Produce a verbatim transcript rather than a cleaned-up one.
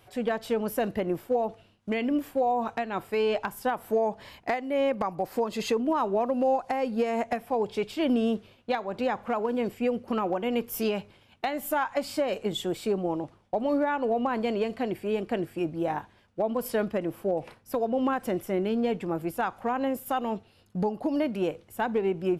to judge mu sempenifo mrenimfo enafe asrafo ene bambofo nhwehwemu a wonomo eye efa ochechireni ya wode akra wanya mfie nkuna wone ne tie ensa ehye enhyohyemu no omonhwa no womo anya ne yenka ne fie yenka ne fie bia womo sempenifo so womo ma tenten ne nya adwuma visa akra ne nsa no bonkum ne de sa brebe bia